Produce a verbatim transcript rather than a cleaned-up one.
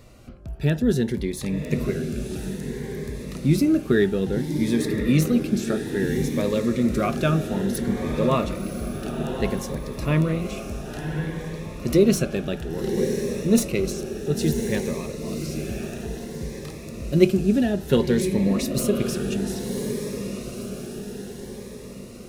Panther is introducing the Query Builder. Using the Query Builder, users can easily construct queries by leveraging drop-down forms to complete the logic. They can select a time range, the dataset they'd like to work with. In this case, let's use the Panther audit logs. And they can even add filters for more specific searches.